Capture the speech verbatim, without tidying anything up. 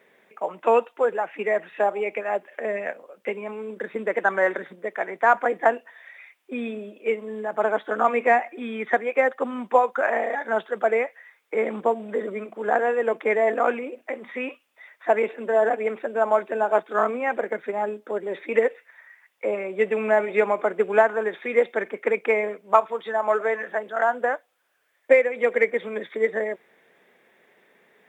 Com tot, pues, la fira s'havia quedat... Eh, teníem un recinte que també era el recinte de cada etapa i tal, i en la part gastronòmica, i s'havia quedat com un poc, eh, al nostre parer, eh, un poc desvinculada de lo que era l'oli en si. S'havia centrat, havíem centrat molt en la gastronomia, perquè al final pues, les fires, eh, jo tinc una visió molt particular de les fires, perquè crec que van funcionar molt bé en els anys noranta, però jo crec que són unes fires... Eh,